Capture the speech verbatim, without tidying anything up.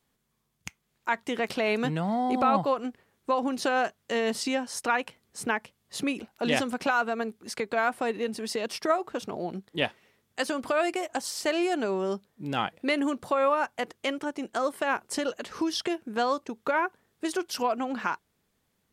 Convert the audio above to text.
agtig reklame no. i baggrunden, hvor hun så øh, siger stræk, snak, smil, og ligesom yeah. forklarer, hvad man skal gøre for at identificere et stroke hos nogen. Ja. Yeah. Altså, hun prøver ikke at sælge noget. Nej. Men hun prøver at ændre din adfærd til at huske, hvad du gør, hvis du tror, nogen har